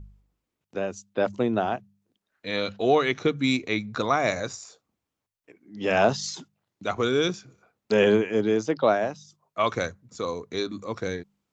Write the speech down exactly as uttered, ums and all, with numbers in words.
That's definitely not. And, or it could be a glass. Yes. That's what it is? It, it is a glass. Okay. So, it okay.